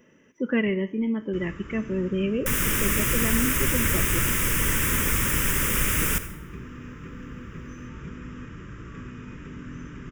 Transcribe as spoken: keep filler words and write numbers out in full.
Su carrera cinematográfica fue breve y cuenta solamente con cuatro películas.